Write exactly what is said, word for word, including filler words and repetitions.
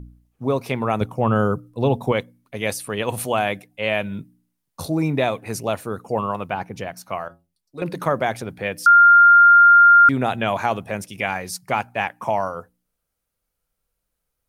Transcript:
Will came around the corner a little quick, I guess, for a yellow flag, and cleaned out his left rear corner on the back of Jack's car. Limped the car back to the pits. Do not know how the Penske guys got that car